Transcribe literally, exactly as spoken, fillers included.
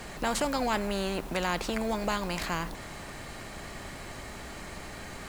แล้วช่วงกลางวันมีเวลาที่ง่วงบ้างไหมคะ